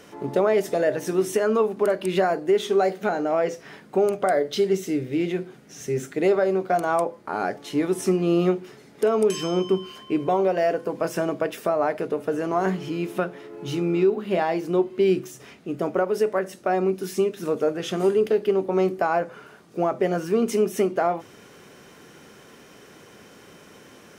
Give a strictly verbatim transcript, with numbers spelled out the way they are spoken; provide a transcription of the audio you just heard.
Então é isso, galera. Se você é novo por aqui, já deixa o like pra nós, compartilha esse vídeo, se inscreva aí no canal, ativa o sininho. Tamo junto. E bom, galera, tô passando pra te falar que eu tô fazendo uma rifa de mil reais no Pix. Então pra você participar é muito simples, vou estar deixando o link aqui no comentário. Com apenas vinte e cinco centavos